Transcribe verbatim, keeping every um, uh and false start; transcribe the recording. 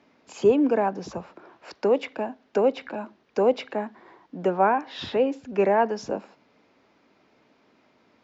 семь градусов в точка точка точка два шесть градусов